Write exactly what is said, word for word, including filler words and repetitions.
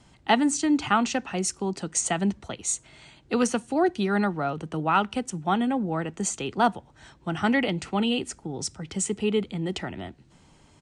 Evanston Township High School took seventh place. It was the fourth year in a row that the Wildcats won an award at the state level. one hundred twenty-eight schools participated in the tournament.